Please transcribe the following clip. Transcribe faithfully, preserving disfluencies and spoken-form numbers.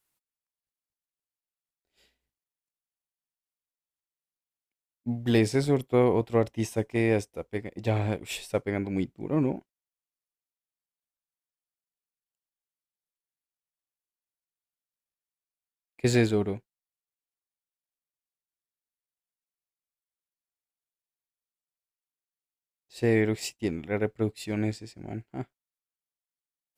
Bless es otro, otro artista que está pega- ya ush, está pegando muy duro, ¿no? ¿Qué es eso, bro? Severo que si tiene las reproducciones ese man. Ah,